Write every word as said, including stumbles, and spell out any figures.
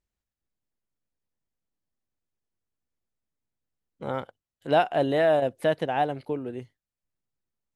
آه. لا، اللي هي بتاعت العالم كله دي.